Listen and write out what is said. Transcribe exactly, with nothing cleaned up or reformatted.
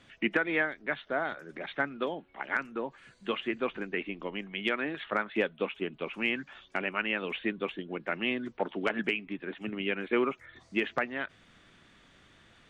Italia gasta, gastando, pagando doscientos treinta y cinco mil millones, Francia doscientos mil, Alemania doscientos cincuenta mil, Portugal veintitrés mil millones de euros y España